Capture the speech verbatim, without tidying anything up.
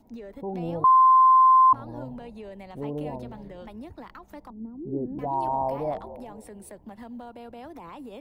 Dừa thịt béo. Món hương bơ dừa này là phải kêu cho bằng được. Mà nhất là ốc phải còn nóng. Đánh như một cái là ốc giòn sừng sực mà thơm bơ béo béo đã dễ